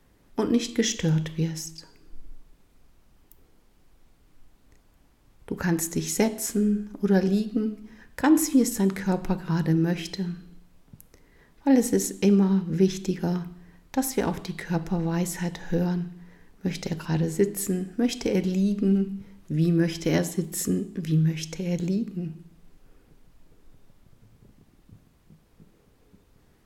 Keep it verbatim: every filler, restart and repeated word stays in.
und nicht gestört wirst. Du kannst dich setzen oder liegen, ganz wie es dein Körper gerade möchte, weil es ist immer wichtiger, dass wir auf die Körperweisheit hören. Möchte er gerade sitzen? Möchte er liegen? Wie möchte er sitzen? Wie möchte er liegen?